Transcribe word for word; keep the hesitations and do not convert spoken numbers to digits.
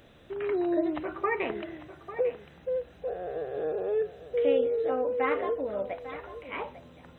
Because it's recording. It's recording. Okay, so back up a little bit, okay?